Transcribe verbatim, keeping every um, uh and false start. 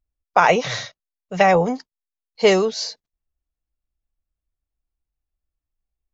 baich, fewn, huws